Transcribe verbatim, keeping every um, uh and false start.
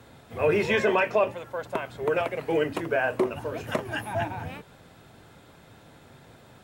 Oh, he's using my club for the first time, so we're not going to boo him too bad in the first round.